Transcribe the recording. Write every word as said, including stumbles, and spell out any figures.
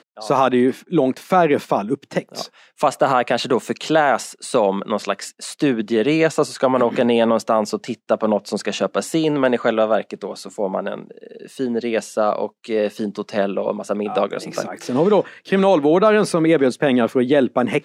ja. så hade ju långt färre fall upptäckts. Ja. Fast det här kanske då förkläs som någon slags studieresa, så ska man åka ner någonstans och titta på något som ska köpas in, men i själva verket då så får man en fin resa och eh, fint hotell och massa middagar ja, och sånt där. Exakt. Sen har vi då kriminalvårdaren som erbjuds pengar för att hjälpa en häktad